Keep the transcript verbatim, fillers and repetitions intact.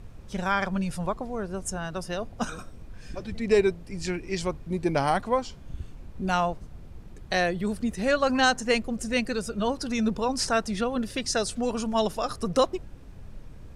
je rare manier van wakker worden, dat, uh, dat wel. Had u het idee dat het iets is wat niet in de haak was? Nou, uh, je hoeft niet heel lang na te denken om te denken dat een auto die in de brand staat, die zo in de fik staat, 's morgens om half acht, dat dat niet